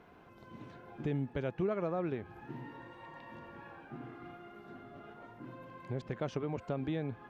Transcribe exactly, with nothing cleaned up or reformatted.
Temperatura agradable. En este caso vemos también